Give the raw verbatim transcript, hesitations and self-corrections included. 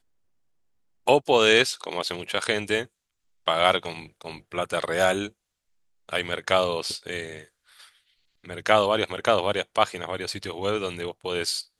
O podés, como hace mucha gente, pagar con, con plata real. Hay mercados, eh, mercado, varios mercados, varias páginas, varios sitios web donde vos podés